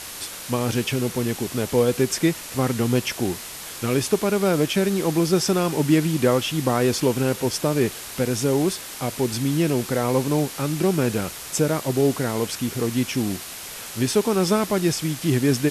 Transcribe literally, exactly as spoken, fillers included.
Má řečeno poněkud nepoeticky tvar domečku. Na listopadové večerní obloze se nám objeví další bájeslovné postavy Perzeus a pod zmíněnou královnou Andromeda, dcera obou královských rodičů. Vysoko na západě svítí hvězdy